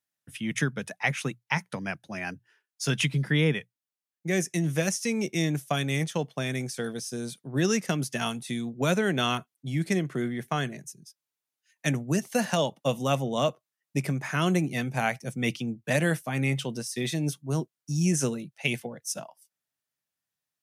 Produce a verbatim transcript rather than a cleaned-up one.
future, but to actually act on that plan so that you can create it. Guys, investing in financial planning services really comes down to whether or not you can improve your finances. And with the help of Level Up, the compounding impact of making better financial decisions will easily pay for itself.